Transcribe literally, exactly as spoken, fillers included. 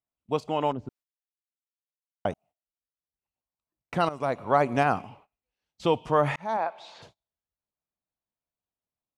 what's going on in society, kind of like right now. So perhaps